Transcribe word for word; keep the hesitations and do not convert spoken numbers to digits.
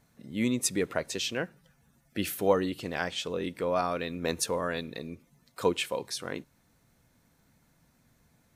you need to be a practitioner before you can actually go out and mentor and, and coach folks, right?